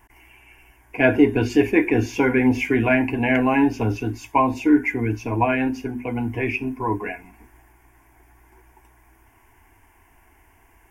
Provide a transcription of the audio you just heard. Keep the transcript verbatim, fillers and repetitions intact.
Cathay Pacific is serving Sri Lankan Airlines as its sponsor through its Alliance Implementation Program.